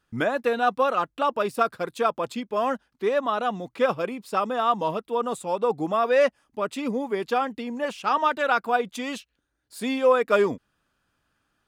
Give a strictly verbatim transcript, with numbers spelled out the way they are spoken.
મેં તેના પર આટલા પૈસા ખર્ચ્યા પછી પણ તે મારા મુખ્ય હરીફ સામે આ મહત્ત્વનો સોદો ગુમાવે પછી હું વેચાણ ટીમને શા માટે રાખવા ઇચ્છીશ? સી.ઇ.ઓ.એ કહ્યું.